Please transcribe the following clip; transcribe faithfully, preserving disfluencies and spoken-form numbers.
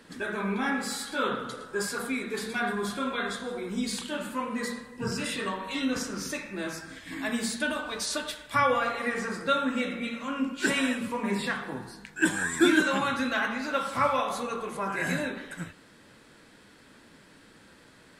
that the man stood, the Safi, this man who was stung by the scorpion, he stood from this position of illness and sickness, and he stood up with such power, it is as though he had been unchained from his shackles. These are the words in that, these are the power of Surah Al-Fatiha.